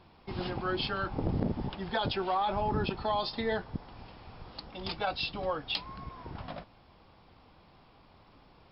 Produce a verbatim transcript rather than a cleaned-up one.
In the brochure, you've got your rod holders across here, and you've got storage.